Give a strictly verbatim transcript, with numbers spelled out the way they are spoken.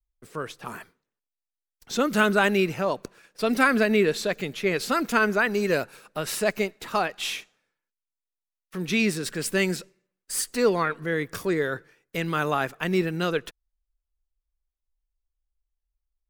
the first time. Sometimes I need help. Sometimes I need a second chance. Sometimes I need a, a second touch from Jesus because things still aren't very clear in my life. I need another touch.